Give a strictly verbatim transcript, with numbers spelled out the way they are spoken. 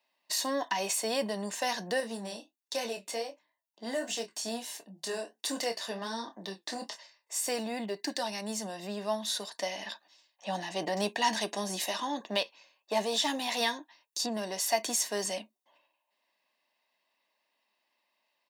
sont à essayer de nous faire deviner quel était l'objectif de tout être humain, de toute cellule, de tout organisme vivant sur Terre. Et on avait donné plein de réponses différentes, mais il n'y avait jamais rien qui ne le satisfaisait.